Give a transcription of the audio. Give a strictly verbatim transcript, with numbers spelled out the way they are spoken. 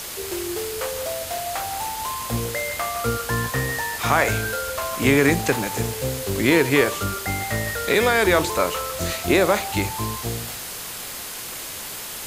Hæ, ég er internetið og ég er hér. Eiginlega er ég alls staðar. Ef ekki